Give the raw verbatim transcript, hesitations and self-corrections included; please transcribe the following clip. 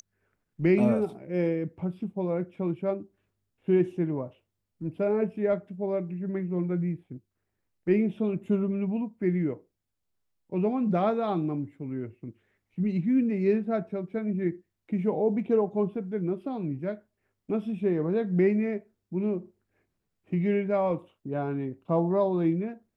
Beynin Evet. e, pasif olarak çalışan süreçleri var. Şimdi sen her şeyi aktif olarak düşünmek zorunda değilsin. Beyin sana çözümünü bulup veriyor. O zaman daha da anlamış oluyorsun. Şimdi iki günde yedi saat çalışan kişi, kişi o bir kere o konseptleri nasıl anlayacak? Nasıl şey yapacak? Beyni bunu figure it out, yani kavra olayını